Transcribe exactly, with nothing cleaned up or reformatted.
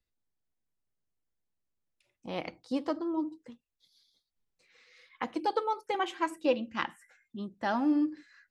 É, aqui todo mundo tem. Aqui todo mundo tem uma churrasqueira em casa. Então,